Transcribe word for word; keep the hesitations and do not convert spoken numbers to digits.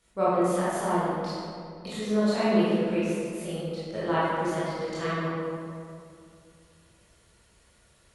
Robin sat silent. It was not only for priests, it seemed, that life presented a tangle.